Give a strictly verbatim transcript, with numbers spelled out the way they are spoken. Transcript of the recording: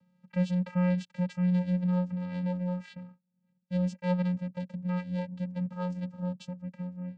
Vision cards portraying the evil of Maria Mafia. It was evident that they could not yet give them positive hopes of recovery.